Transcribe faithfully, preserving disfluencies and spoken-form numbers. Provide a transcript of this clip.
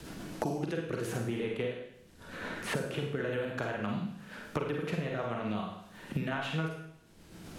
കൂടുതൽ പ്രതിസന്ധിയിലേക്ക്. സഖ്യം പിളരാൻ കാരണം പ്രതിപക്ഷ നേതാവാണെന്ന് നാഷണൽ